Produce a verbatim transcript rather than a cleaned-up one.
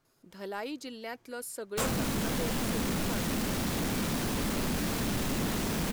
धलाई जिल्ल्यांतल्यो सगळ्यो रक्तपेढी सोदून काड.